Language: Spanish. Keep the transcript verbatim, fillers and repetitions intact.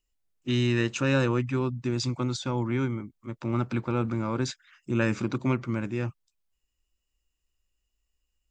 Y de hecho a día de hoy yo de vez en cuando estoy aburrido y me, me pongo una película de los Vengadores y la disfruto como el primer día.